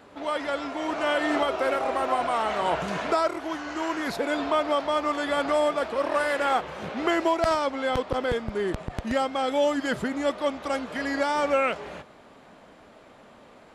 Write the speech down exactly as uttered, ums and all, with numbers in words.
Hay alguna iba a tener mano a mano. Darwin Núñez en el mano a mano le ganó la carrera. Memorable a Otamendi. Y amagó y definió con tranquilidad.